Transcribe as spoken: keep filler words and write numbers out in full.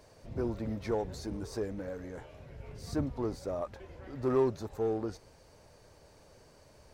building jobs in the same area. Simple as that. The roads are full. There's